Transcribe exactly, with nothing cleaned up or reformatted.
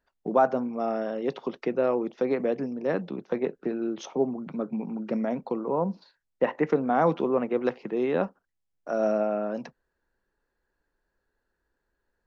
وبعد ما يدخل كده ويتفاجئ بعيد الميلاد ويتفاجئ بصحابه مج- مج- متجمعين كلهم، تحتفل معاه وتقول له انا جايب لك هدية. آه انت